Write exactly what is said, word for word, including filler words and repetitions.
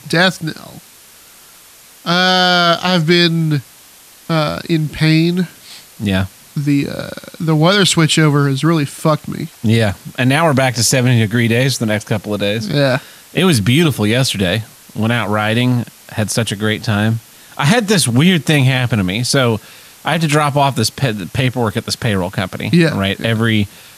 death knell. Uh, I've been uh, in pain. Yeah. The uh, the weather switchover has really fucked me. Yeah. And now we're back to seventy degree days for the next couple of days. Yeah. It was beautiful yesterday. Went out riding. Had such a great time. I had this weird thing happen to me. So I had to drop off this pa- paperwork at this payroll company. Yeah. Right. Yeah. Every